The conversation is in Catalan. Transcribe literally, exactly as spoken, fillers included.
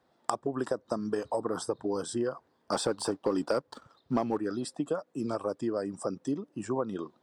Ha publicat també obres de poesia, assaig d'actualitat, memorialística i narrativa infantil i juvenil.